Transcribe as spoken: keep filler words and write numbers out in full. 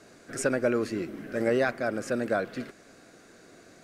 Sénégalais aussi da nga yaakaar ne Sénégal ci